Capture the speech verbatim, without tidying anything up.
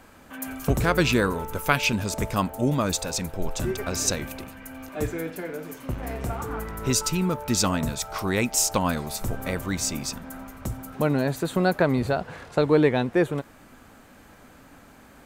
For Cavagero, the fashion has become almost as important as safety. His team of designers create styles for every season. Bueno, esta es una camisa, es algo elegante, es una